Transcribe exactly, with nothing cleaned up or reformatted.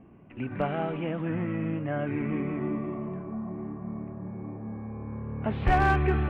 les barrières une à une. À chaque